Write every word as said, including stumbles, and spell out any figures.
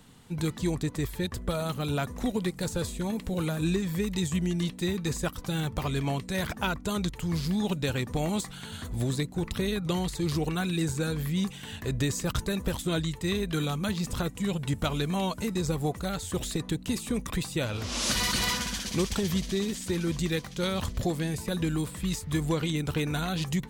qui ont été faites par la Cour de cassation pour la levée des immunités de certains parlementaires attendent toujours des réponses. Vous écouterez dans ce journal les avis de certaines personnalités de la magistrature du Parlement et des avocats sur cette question cruciale. Notre invité, c'est le directeur provincial de l'Office de voirie et drainage du